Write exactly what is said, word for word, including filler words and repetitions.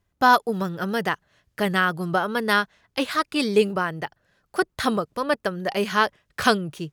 ꯑꯉꯛꯄ ꯎꯃꯪ ꯑꯃꯗ ꯀꯅꯥꯒꯨꯝꯕ ꯑꯃꯅ ꯑꯩꯍꯥꯛꯀꯤ ꯂꯦꯡꯕꯥꯟꯗ ꯈꯨꯠ ꯊꯝꯃꯛꯄ ꯃꯇꯝꯗ ꯑꯩꯍꯥꯛ ꯈꯪꯈꯤ ꯫